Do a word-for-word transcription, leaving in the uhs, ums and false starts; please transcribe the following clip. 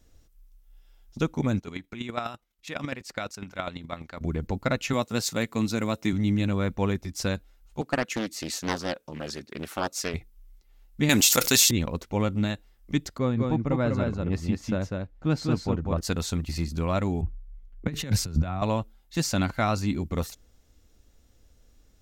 Z dokumentu vyplývá, že americká centrální banka bude pokračovat ve své konzervativní měnové politice v pokračující snaze omezit inflaci. Během čtvrtečního odpoledne Bitcoin poprvé za dva měsíce klesl pod dvacet osm tisíc dolarů. Večer se zdálo, že se nachází uprostřed